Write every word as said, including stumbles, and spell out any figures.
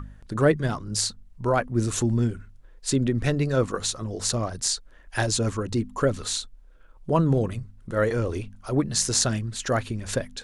The great mountains, bright with the full moon, seemed impending over us on all sides, as over a deep crevice. One morning, very early, I witnessed the same striking effect.